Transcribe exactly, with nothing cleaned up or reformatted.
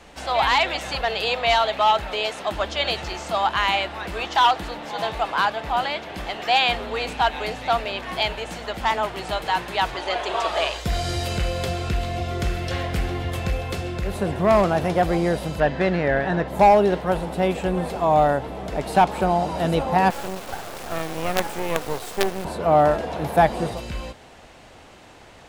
So I received an email about this opportunity, so I reached out to students from other college, and then we start brainstorming, and this is the final result that we are presenting today. This has grown, I think, every year since I've been here, and the quality of the presentations are exceptional, and the passion and the energy of the students are infectious.